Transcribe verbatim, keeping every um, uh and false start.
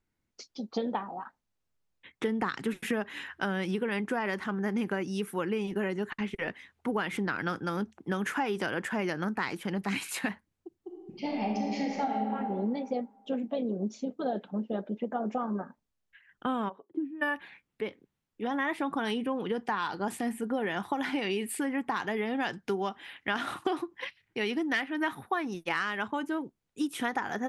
这真打呀？真打，就是呃一个人拽着他们的那个衣服，另一个人就开始不管是哪儿能能能踹一脚就踹一脚，能打一拳就打一拳。这还真是校园霸凌，那些就是被你们欺负的同学不去告状吗？嗯，就是别原来的时候可能一中午就打个三四个人，后来有一次就打的人有点多，然后有一个男生在换牙，然后就一拳打了他